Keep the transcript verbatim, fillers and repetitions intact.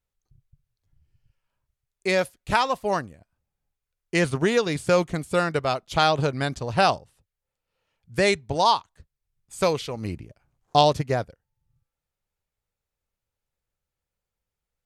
If California is really so concerned about childhood mental health, they'd block social media altogether.